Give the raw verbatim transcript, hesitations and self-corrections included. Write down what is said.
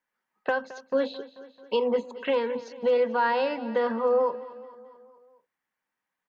Trucks push in the screens, while the